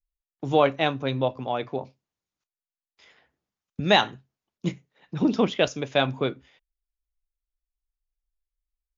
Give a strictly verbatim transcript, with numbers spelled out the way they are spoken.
och varit en poäng bakom A I K. Men de torskar med fem sju.